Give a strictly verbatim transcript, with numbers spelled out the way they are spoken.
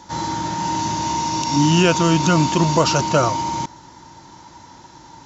Я твой дом труба шатал.